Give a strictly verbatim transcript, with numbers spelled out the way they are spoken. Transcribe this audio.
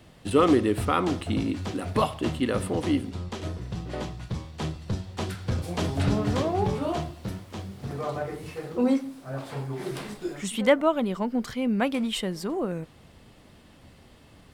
Des hommes et des femmes qui la portent et qui la font vivre. Bonjour. Oui. Je suis d'abord allée rencontrer Magali Chazot. Euh...